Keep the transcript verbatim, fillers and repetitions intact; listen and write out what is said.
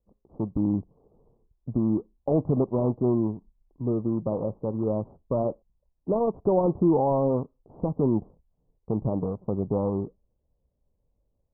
should be the ultimate ranking movie by S W S. But now let's go on to our second contender for the day.